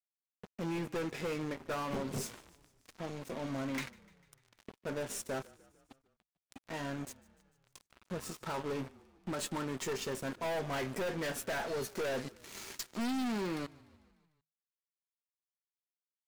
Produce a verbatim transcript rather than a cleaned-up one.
And you've been paying McDonald's tons of money for this stuff. And this is probably much more nutritious. And oh my goodness, that was good. Mmm.